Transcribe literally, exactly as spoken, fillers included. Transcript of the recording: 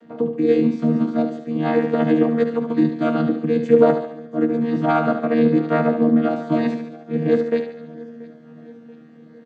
Utopia em São José dos Pinhais, da região metropolitana de Curitiba, organizada para evitar aglomerações e respeito